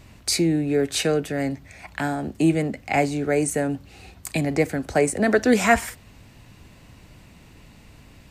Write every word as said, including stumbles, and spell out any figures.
to your children, um, even as you raise them in a different place. And number three, have